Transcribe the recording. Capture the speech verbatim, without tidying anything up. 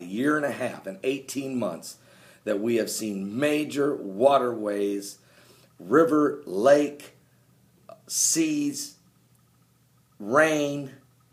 a year and a half and eighteen months that we have seen major waterways, river, lake, seas, rain,